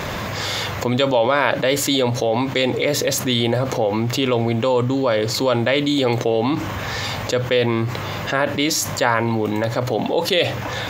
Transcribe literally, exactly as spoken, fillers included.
ผมจะบอกว่าไดซีของผมเป็น เอส เอส ดี นะครับผมที่ลง Windows ด้วยส่วนไดดีของผมจะเป็นฮาร์ดดิสก์จานหมุนนะครับผมโอเค